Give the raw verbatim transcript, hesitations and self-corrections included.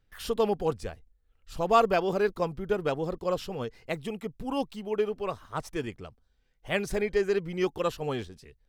একশোতম পর্যায়। সবার ব্যবহারের কম্পিউটার ব্যবহার করার সময় একজনকে পুরো কীবোর্ডের ওপর হাঁচতে দেখলাম। হ্যাণ্ড স্যানিটাইজারে বিনিয়োগ করার সময় এসেছে।